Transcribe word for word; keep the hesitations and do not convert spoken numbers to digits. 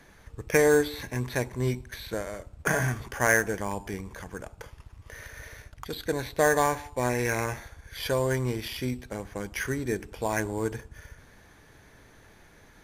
repairs and techniques uh, prior to it all being covered up. Just going to start off by uh, showing a sheet of uh, treated plywood